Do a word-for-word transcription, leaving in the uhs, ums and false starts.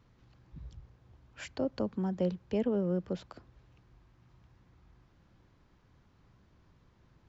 что топ модель первый выпуск